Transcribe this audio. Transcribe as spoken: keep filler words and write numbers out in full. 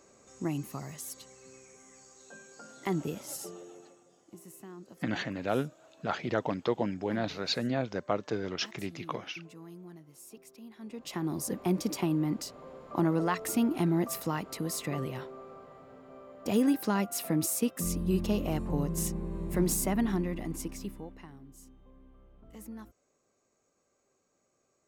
rainforest. And this is the sound of En general, la gira contó con buenas reseñas de parte de los críticos. Enjoying one of the sixteen hundred channels of entertainment on a relaxing Emirates flight to Australia. Daily flights from six U K airports from seven hundred sixty-four pounds. There's nothing